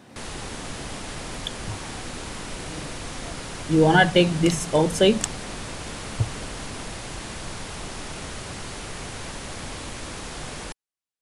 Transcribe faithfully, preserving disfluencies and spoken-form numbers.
You wanna take this outside?